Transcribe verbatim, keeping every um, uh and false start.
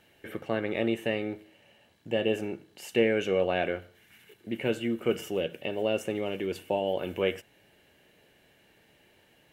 for climbing anything that isn't stairs or a ladder, because you could slip, and the last thing you want to do is fall and break.